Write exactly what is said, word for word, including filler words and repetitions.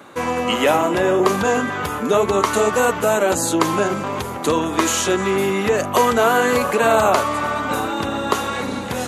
Ja ne umem, mnogo toga da razumem, to više nije onaj grad.